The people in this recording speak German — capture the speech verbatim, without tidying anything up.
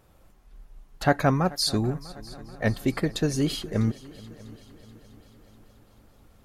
Takamatsu entwickelte sich im